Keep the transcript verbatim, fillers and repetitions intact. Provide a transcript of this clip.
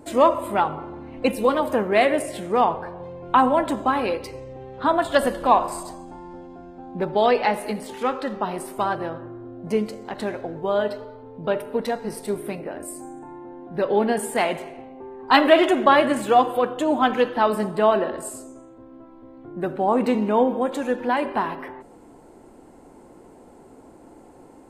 Rock from? It's one of the rarest rock. I want to buy it. How much does it cost? The boy, as instructed by his father, didn't utter a word but put up his two fingers. The owner said, "I'm ready to buy this rock for two hundred thousand dollars. The boy didn't know what to reply back.